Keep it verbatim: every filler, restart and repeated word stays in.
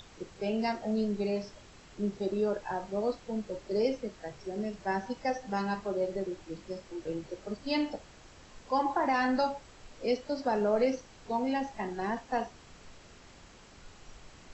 que tengan un ingreso inferior a dos punto tres de fracciones básicas van a poder deducirse hasta un veinte por ciento. Comparando estos valores con las canastas